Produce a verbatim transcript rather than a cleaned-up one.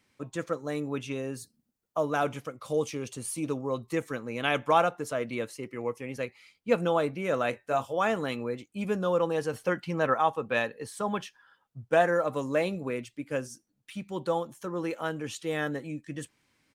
different languages allow different cultures to see the world differently. And I brought up this idea of sapient warfare, and he's like, you have no idea. Like the Hawaiian language, even though it only has a thirteen letter alphabet, is so much better of a language because people don't thoroughly understand that you could just